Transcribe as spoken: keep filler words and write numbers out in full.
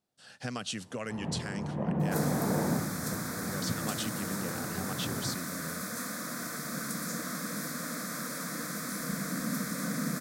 how much you've got in your tank right now. That's how much you're giving out, how much you're receiving.